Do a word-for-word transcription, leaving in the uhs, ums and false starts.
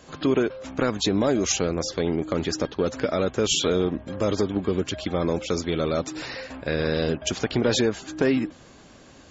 który wprawdzie ma już na swoim koncie statuetkę, ale też bardzo długo wyczekiwaną przez wiele lat. Czy w takim razie w tej